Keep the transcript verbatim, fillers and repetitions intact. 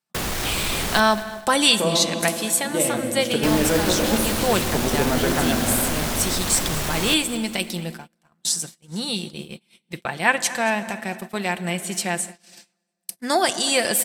А, полезнейшая профессия, на самом деле, я вам скажу, не только для людей с психическими болезнями, такими как там, шизофрения или биполярочка, такая популярная сейчас, но и